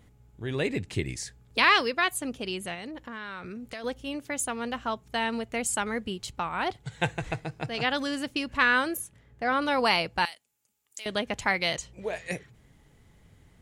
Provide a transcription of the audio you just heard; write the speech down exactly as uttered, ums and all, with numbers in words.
related kitties. Yeah, we brought some kitties in. Um, they're looking for someone to help them with their summer beach bod. They got to lose a few pounds. They're on their way, but they'd like a target. What?